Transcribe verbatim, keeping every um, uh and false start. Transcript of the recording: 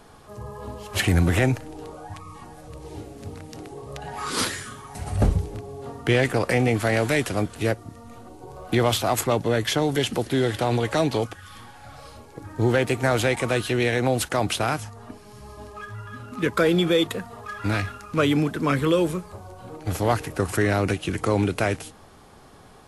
Misschien een begin. Pierre, ik wil één ding van jou weten, want je, je was de afgelopen week zo wispelturig de andere kant op. Hoe weet ik nou zeker dat je weer in ons kamp staat? Dat kan je niet weten. Nee. Maar je moet het maar geloven. Dan verwacht ik toch van jou dat je de komende tijd